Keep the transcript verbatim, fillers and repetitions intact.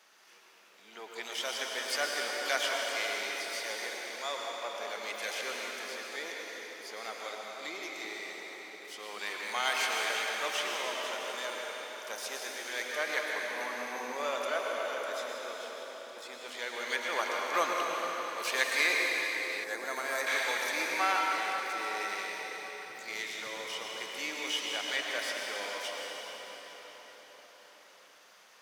lo que nos hace pensar que los plazos que se habían estimado por parte de la Administración y el T C P se van a poder cumplir y que sobre mayo del año próximo vamos a tener estas siete primeras hectáreas con un nuevo atraco de trescientos y algo de metros bastante pronto. O sea que, de alguna manera, esto confirma que, que los objetivos y las metas y los